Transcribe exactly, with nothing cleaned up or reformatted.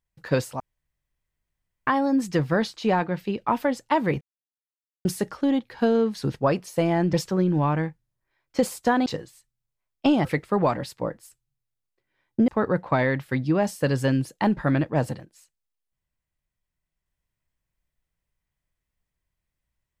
coastline. The island's diverse geography offers everything from secluded coves with white sand, crystalline water, to stunning beaches, and perfect for water sports. No passport required for U S citizens and permanent residents.